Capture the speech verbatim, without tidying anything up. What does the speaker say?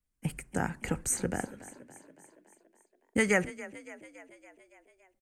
Äkta kroppsrebell. Jag hjälper